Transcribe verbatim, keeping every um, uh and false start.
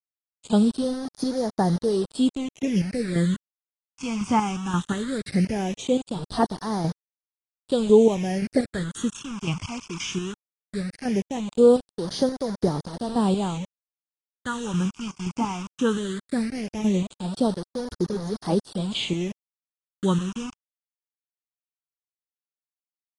曾经激烈反对鸡飞之名的人，现在满怀热忱地宣讲他的爱。正如我们在本次庆典开始时演唱的赞歌所生动表达的那样，当我们聚集在这位向外邦人传教的宗徒的遗骸前时，我们应